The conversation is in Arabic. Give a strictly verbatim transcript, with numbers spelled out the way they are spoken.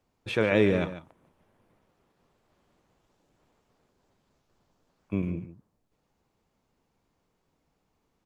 شرعية. امم